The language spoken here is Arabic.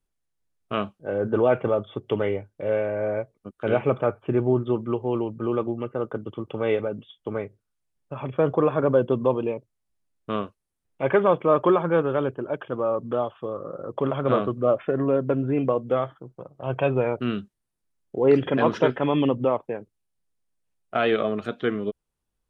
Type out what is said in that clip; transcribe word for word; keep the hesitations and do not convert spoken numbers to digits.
اه. آه، دلوقتي بقى ب ستمية. آه، اوكي. الرحله بتاعت ثري بولز والبلو هول والبلو لاجون مثلا كانت ب تلتمية، بقت ب ستمية. حرفيا كل حاجه بقت الدبل يعني. اه. هكذا، اصل كل حاجه غلت، الاكل بقى الضعف، آه، كل حاجه بقت اه. الضعف، البنزين بقى الضعف، هكذا يعني. امم. ويمكن هي اكتر مشكله. كمان من الضعف يعني. ايوه، اه، انا خدت بالي من الموضوع.